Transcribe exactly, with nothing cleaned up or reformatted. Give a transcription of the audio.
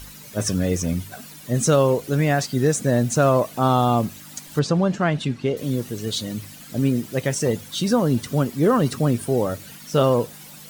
That's amazing. And so let me ask you this then. So um, for someone trying to get in your position, I mean, like I said, she's only twenty, you're only twenty-four. So